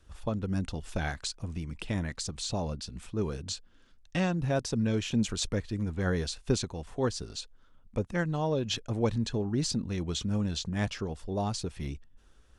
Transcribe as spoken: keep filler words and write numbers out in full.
fundamental facts of the mechanics of solids and fluids, and had some notions respecting the various physical forces, but their knowledge of what until recently was known as natural philosophy